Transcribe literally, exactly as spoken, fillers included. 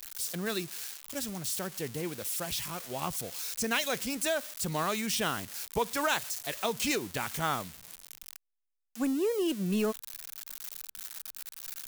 And really, who doesn't want to start their day with a fresh hot waffle? Tonight, La Quinta, tomorrow you shine. Book direct at L Q dot com. When you need meal...